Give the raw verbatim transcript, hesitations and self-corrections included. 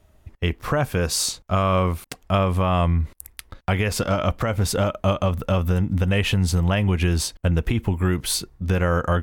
a preface of of um I guess a, a preface of of, of the, the nations and languages and the people groups that are, are